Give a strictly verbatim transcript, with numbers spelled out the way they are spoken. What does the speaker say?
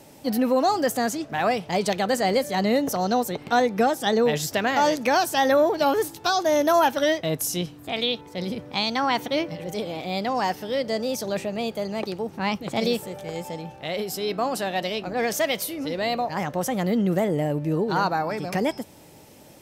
Il y a du nouveau monde de ce temps-ci? Ben oui. Hey, je regardais sa liste, il y en a une, son nom c'est Olga Salo. Ben justement. Olga Salo. Donc, si tu parles d'un nom affreux. Un petit. Salut. Salut. Un nom affreux? Je veux dire, un nom affreux donné sur le chemin tellement qu'il est beau. Ouais. Salut. Salut. Hey, c'est bon, ça, Rodrigue. Là, je le savais-tu. C'est bien bon. Ah, en passant, il y en a une nouvelle là, au bureau. Ah, là. Ben oui. Ben Colette.